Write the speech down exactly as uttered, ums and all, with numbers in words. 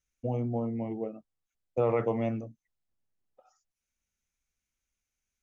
Muy, muy, muy bueno. Te lo recomiendo.